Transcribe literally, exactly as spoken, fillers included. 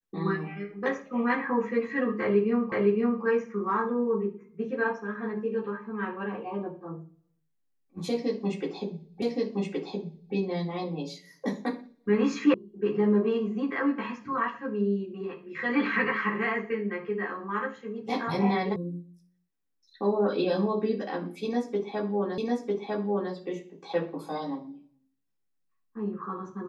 إمم. وبس وملح وفلفل وتقلبيهم تقلبيهم كويس في بعض، وبتديكي بقى بصراحة نتيجة تحفة مع الورق العنب طبعا. شكلك مش بتحب شكلك مش بتحبي النعناع الناشف. ماليش فيه، ب... لما بيزيد قوي بحسه، عارفة بي... بي... بيخلي الحاجة حراقة سنة كده، او معرفش بيدي لا طعم. النعناع هو يعني هو بيبقى في ناس بتحبه وناس في ناس بتحبه وناس مش بتحبه فعلا. ايوه خلاص.